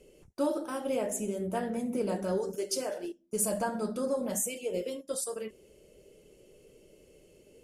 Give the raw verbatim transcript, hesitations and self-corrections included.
Todd abre accidentalmente el ataúd de Cherry, desatando toda una serie de eventos sobre